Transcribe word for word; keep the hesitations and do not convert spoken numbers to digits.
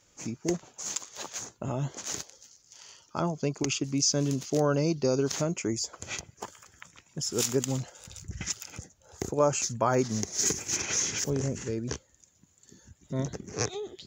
people. Uh, I don't think we should be sending foreign aid to other countries. This is a good one. Flush Biden. What do you think, baby? Huh?